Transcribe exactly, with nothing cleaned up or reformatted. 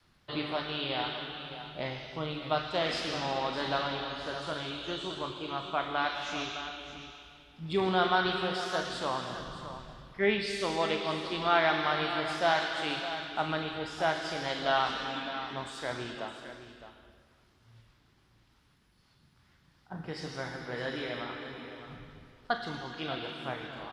Epifania, eh, con il battesimo della manifestazione di Gesù continua a parlarci di una manifestazione. Cristo vuole continuare a manifestarci, a manifestarsi nella nostra vita. Anche se verrebbe da dire, ma fatti un pochino gli affari tuoi.